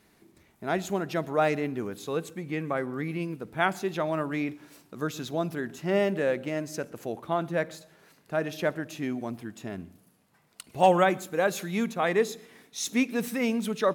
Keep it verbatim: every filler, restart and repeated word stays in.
And I just want to jump right into it. So let's begin by reading the passage. I want to read verses one through ten to again set the full context. Titus chapter two, one through ten. Paul writes, "But as for you, Titus, speak the things which are